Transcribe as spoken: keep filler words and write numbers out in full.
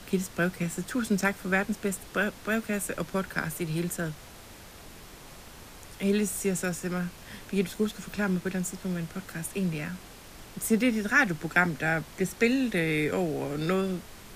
Gittes brevkasse. Tusind tak for verdens bedste brev, brevkasse og podcast i det hele taget. Helle siger så til mig, Birgitte, du skal huske at forklare mig på et eller andet tidspunkt, hvad en podcast egentlig er. Så det er et radioprogram, der bliver spillet øh, over noget